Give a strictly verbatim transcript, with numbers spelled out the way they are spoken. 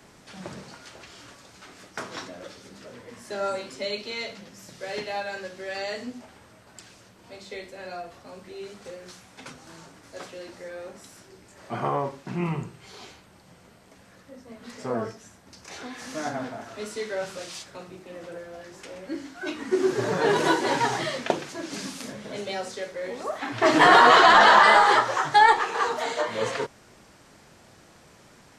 So you take it, spread it out on the bread. Make sure it's not all clumpy because that's really gross. Uh-huh. Sorry. Mister Gross likes clumpy peanut butter, I and male strippers.